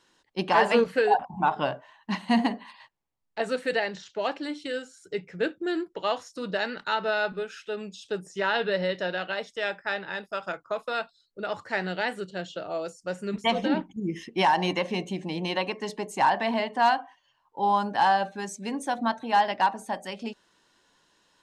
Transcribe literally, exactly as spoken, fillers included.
Egal, Also welchen für Sport ich mache. also für dein sportliches Equipment brauchst du dann aber bestimmt Spezialbehälter. Da reicht ja kein einfacher Koffer und auch keine Reisetasche aus. Was nimmst du da? Definitiv. Ja, ne, definitiv nicht. Ne, da gibt es Spezialbehälter und, äh, fürs Windsurfmaterial, da gab es tatsächlich